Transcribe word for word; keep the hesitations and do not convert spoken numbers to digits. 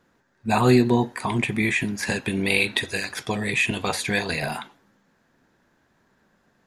Valuable contributions have been made to the exploration of Australia.